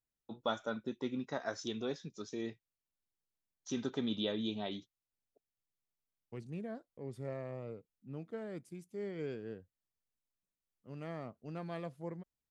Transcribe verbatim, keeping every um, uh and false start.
bastante técnica haciendo eso, entonces siento que me iría bien ahí. Pues mira, o sea, nunca existe una, una mala forma.